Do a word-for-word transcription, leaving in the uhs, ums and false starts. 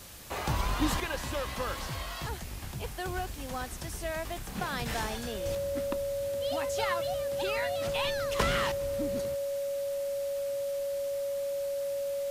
Who's gonna serve first? Uh, if the rookie wants to serve, it's fine by me. Watch out! Here and cut!